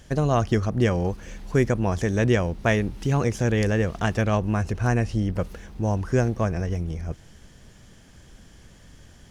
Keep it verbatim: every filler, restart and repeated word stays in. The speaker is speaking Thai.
ไม่ต้องรอคิวครับเดี๋ยวคุยกับหมอเสร็จแล้วเดี๋ยวไปที่ห้องเอ็กซเรย์แล้วเดี๋ยวอาจจะรอประมาณสิบห้านาทีแบบวอร์มเครื่องก่อนอะไรอย่างนี้ครับ